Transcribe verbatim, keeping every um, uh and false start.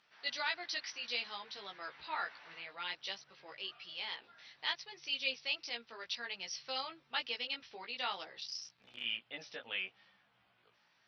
The driver took C J home to Lamert Park, where they arrived just before eight p m That's when C J thanked him for returning his phone by giving him forty dollars. He instantly